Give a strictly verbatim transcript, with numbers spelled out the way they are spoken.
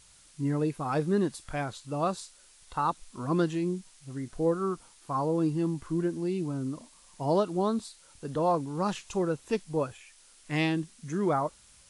Nearly five minutes passed thus, Top rummaging, the reporter following him prudently, when all at once the dog rushed toward a thick bush and drew out